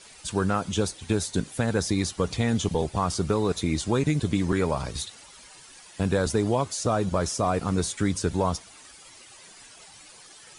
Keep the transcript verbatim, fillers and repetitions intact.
were not just distant fantasies but tangible possibilities waiting to be realized. And as they walked side by side on the streets of Los